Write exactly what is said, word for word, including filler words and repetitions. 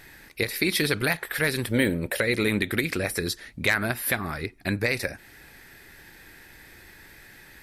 It features a black crescent moon cradling the Greek letters Gamma, Phi, and Beta.